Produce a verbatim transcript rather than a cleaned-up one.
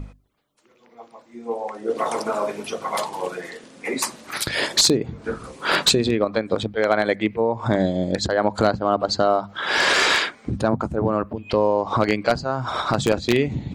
Y otra jornada de mucho trabajo de Ace. Sí, sí, sí, contento. Siempre que gane el equipo, eh, sabíamos que la semana pasada tenemos que hacer bueno el punto aquí en casa, ha sido así